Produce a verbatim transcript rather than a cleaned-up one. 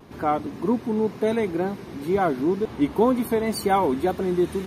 Grupo no Telegram de ajuda e com o diferencial de aprender tudo